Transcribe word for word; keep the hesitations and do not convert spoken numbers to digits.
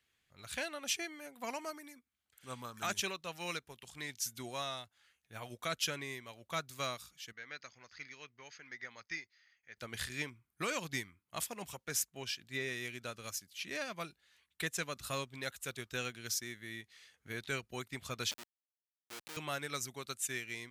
לכן אנשים כבר לא מאמינים. לא מאמינים. עד שלא תבוא לפה תוכנית סדורה, ארוכת שנים, ארוכת טווח, שבאמת אנחנו נתחיל לראות באופן מגמתי את המחירים לא יורדים. אף אחד לא מחפש פה שתהיה ירידה דרסית. שיהיה, אבל קצב התחלות בנייה קצת יותר אגרסיבי, ויותר פרויקטים חדשים, ויותר מענה לזוגות הצעירים.